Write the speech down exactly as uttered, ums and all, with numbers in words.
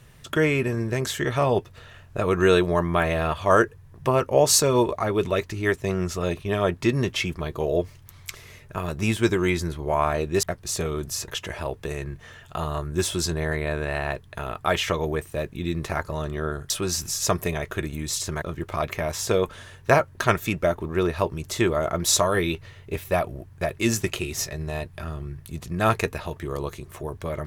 it's great, and thanks for your help. That would really warm my uh, heart. But also, I would like to hear things like, you know, I didn't achieve my goal. Uh, these were the reasons why this episode's extra help in. Um, this was an area that uh, I struggle with that you didn't tackle on your... This was something I could have used some of your podcast. So that kind of feedback would really help me too. I, I'm sorry if that that is the case and that um, you did not get the help you were looking for, but I'm